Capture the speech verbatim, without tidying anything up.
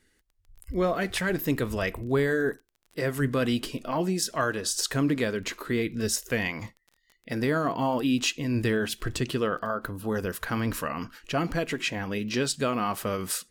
Well, I try to think of like where everybody came, all these artists come together to create this thing, and they are all each in their particular arc of where they're coming from. John Patrick Shanley just got off of